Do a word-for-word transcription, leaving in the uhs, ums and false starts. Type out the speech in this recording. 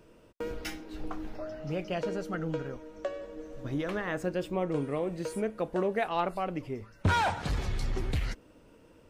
भैया कैसा चश्मा ढूंढ रहे हो? भैया मैं ऐसा चश्मा ढूंढ रहा हूँ जिसमें कपड़ों के आर पार दिखे।